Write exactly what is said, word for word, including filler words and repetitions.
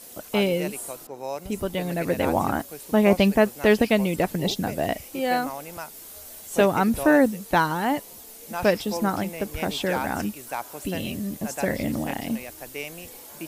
is people doing whatever they want. Like, I think that there's like a new definition of it. Yeah. So I'm for that, but just not like the pressure around being a certain way.